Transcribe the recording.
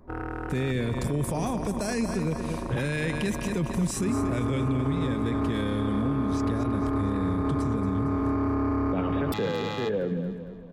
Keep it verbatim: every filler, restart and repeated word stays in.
T'es euh, trop fort, peut-être? Euh, qu'est-ce qui t'a poussé à renouer avec euh, le monde musical après euh, toutes ces années-là? Ben, en fait, euh, c'est... Euh...